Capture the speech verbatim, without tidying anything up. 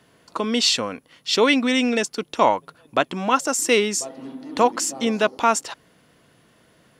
Commission showing willingness to talk, but Mwasa says talks in the past